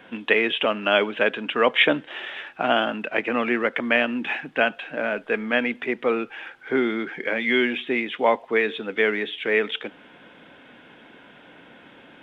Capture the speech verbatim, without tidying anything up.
days done now without interruption. And I can only recommend that uh, the many people who uh, use these walkways and the various trails can